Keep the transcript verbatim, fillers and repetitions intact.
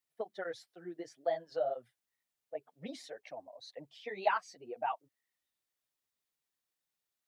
filters through this lens of like research almost and curiosity about